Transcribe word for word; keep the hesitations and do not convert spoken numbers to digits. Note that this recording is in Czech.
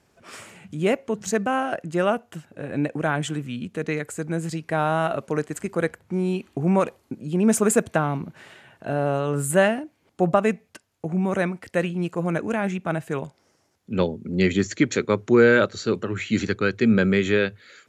Je potřeba dělat neurážlivý, tedy jak se dnes říká, politicky korektní humor. Jinými slovy se ptám, lze pobavit humorem, který nikoho neuráží, pane Filo? No, mě vždycky překvapuje, a to se opravdu šíří takové ty memy, že